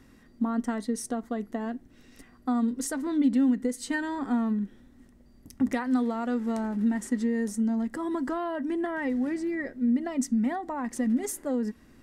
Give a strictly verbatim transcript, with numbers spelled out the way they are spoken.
montages, stuff like that. Um, stuff I'm going to be doing with this channel, um, I've gotten a lot of uh, messages, and they're like, oh my god, Midnight, where's your Midnight's mailbox? I missed those.